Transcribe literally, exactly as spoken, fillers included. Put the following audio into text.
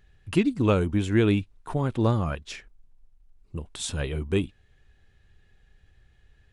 Giddy Globe is really quite large, not to say obese.